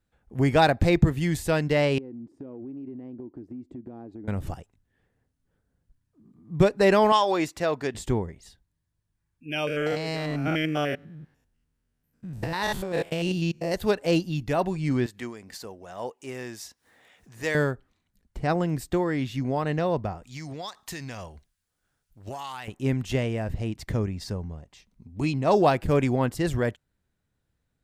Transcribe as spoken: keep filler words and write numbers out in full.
We got a pay-per-view Sunday, and so we need an angle because these two guys are going to fight. But they don't always tell good stories. No, and I mean, like, that's what A, that's what A E W is doing so well, is they're telling stories you want to know about. You want to know why M J F hates Cody so much. We know why Cody wants his retro.